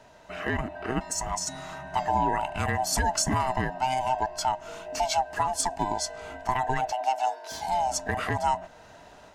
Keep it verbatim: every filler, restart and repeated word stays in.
Access W I L six Lab will be able to teach you principles that are going to give you keys on how to